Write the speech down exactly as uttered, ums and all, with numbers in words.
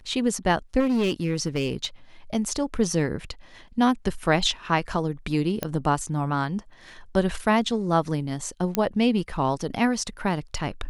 She was about thirty-eight years of age, and still preserved, not the fresh, high-colored beauty of the Basse Normande, but a fragile loveliness of what may be called an aristocratic type.